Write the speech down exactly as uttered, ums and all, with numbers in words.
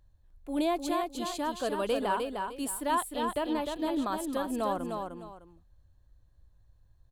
पुण्याच्या ईशा करवडेला तिसरा international master norm